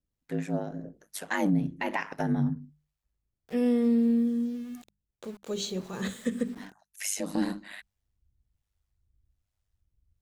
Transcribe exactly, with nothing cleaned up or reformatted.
比如说就爱美、爱打扮吗？嗯，不不喜欢。不喜欢。